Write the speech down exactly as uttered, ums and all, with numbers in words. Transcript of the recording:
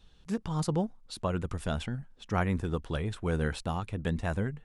"Is it possible?" sputtered the professor, striding to the place where their stock had been tethered.